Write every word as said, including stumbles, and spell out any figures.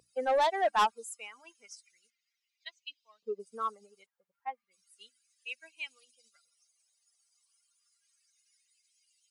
In a letter about his family history, just before he was nominated for the presidency, Abraham Lincoln wrote,